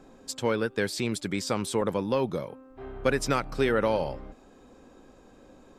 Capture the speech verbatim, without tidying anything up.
This toilet, there seems to be some sort of a logo, but it's not clear at all.